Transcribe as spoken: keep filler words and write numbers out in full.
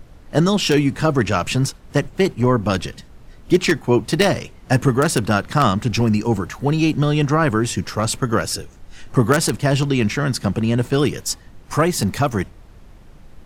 and they'll show you coverage options that fit your budget. Get your quote today at Progressive dot com to join the over twenty-eight million drivers who trust Progressive. Progressive Casualty Insurance Company and Affiliates. Price and coverage.